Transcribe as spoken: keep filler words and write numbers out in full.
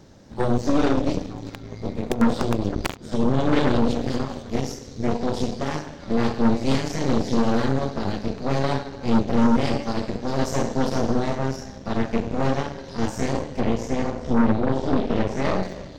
consciente, porque como su, su nombre lo indica, es depositar la confianza en el ciudadano para que pueda emprender, para que pueda hacer cosas nuevas, para que pueda hacer crecer su negocio y crecer